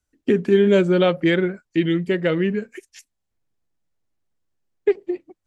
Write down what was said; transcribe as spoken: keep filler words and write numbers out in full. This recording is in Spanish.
que tiene una sola pierna y nunca camina.